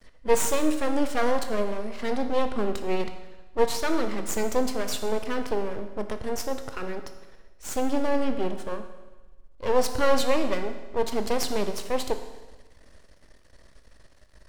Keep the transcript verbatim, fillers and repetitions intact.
This same friendly fellow toiler handed me a poem to read, which someone had sent in to us from the counting room with the penciled comment, "Singularly beautiful." It was Poe's Raven, which had just made its first